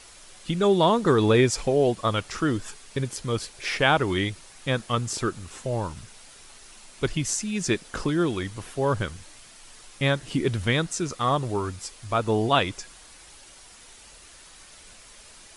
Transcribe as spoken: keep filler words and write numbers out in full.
He no longer lays hold on a truth in its most shadowy and uncertain form, but he sees it clearly before him, and he advances onwards by the light